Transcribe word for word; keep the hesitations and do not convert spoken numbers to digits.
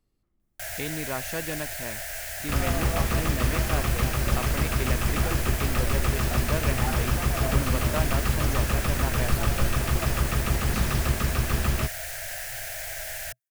ਇਹ ਨਿਰਾਸ਼ਾਜਨਕ ਹੈ ਕਿ ਮੈਨੂੰ ਆਪਣੇ ਨਵੇਂ ਘਰ ਲਈ ਆਪਣੀ ਇਲੈਕਟ੍ਰੀਕਲ ਫਿਟਿੰਗ ਬਜਟ ਦੇ ਅੰਦਰ ਰਹਿਣ ਲਈ ਗੁਣਵੱਤਾ ਨਾਲ ਸਮਝੌਤਾ ਕਰਨਾ ਪੈ ਸਕਦਾ ਹੈ।